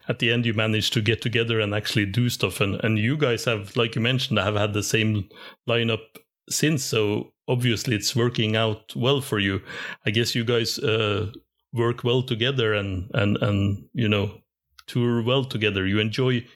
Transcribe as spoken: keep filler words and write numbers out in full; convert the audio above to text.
at the end you managed to get together and actually do stuff. And, and you guys have, like you mentioned, have had the same lineup since. So obviously it's working out well for you. I guess you guys uh, work well together and, and, and, you know, tour well together. You enjoy